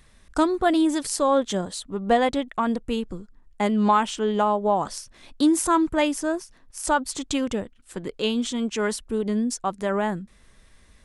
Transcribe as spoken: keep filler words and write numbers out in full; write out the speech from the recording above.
Companies of soldiers were billeted on the people, and martial law was, in some places, substituted for the ancient jurisprudence of the realm.